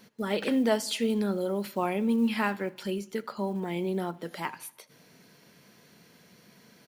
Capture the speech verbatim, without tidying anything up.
Light industry and a little farming have replaced the coal mining of the past.